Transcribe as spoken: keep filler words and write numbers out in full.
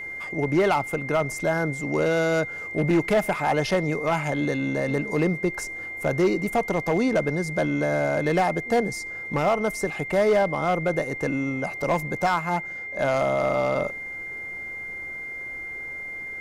وبيلعب في الجراند سلامز وبيكافح علشان يؤهل للأولمبيكس، فدي دي فترة طويلة بالنسبة للاعب التنس. ميار نفس الحكاية، ميار بدأت الاحتراف بتاعها آه